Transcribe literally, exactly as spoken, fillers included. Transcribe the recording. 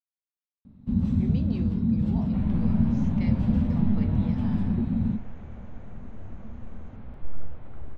You mean you you walk into a scam company ha?